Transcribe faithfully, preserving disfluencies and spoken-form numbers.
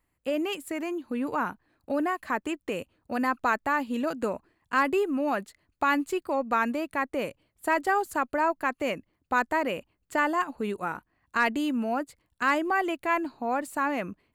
ᱮᱱᱮᱡ ᱥᱮᱨᱮᱧ ᱦᱩᱭᱩᱜᱼᱟ ᱚᱱᱟ ᱠᱷᱟᱹᱛᱤᱨ ᱛᱮ ᱚᱱᱟ ᱯᱟᱛᱟ ᱦᱤᱞᱳᱜ ᱫᱚ ᱟᱹᱰᱤ ᱢᱚᱸᱡᱽ ᱯᱟᱧᱪᱤ ᱠᱚ ᱵᱟᱸᱫᱮ ᱠᱟᱛᱮᱜ ᱥᱟᱡᱟᱣ ᱥᱟᱯᱲᱟᱣ ᱠᱟᱛᱮᱫ ᱯᱟᱛᱟ ᱨᱮ ᱪᱟᱞᱟᱜ ᱦᱩᱭᱩᱜᱼᱟ ᱾ ᱟᱹᱰᱤ ᱢᱚᱸᱡᱽ ᱟᱭᱢᱟ ᱞᱮᱠᱟᱱ ᱦᱚᱲ ᱥᱟᱣᱮᱢ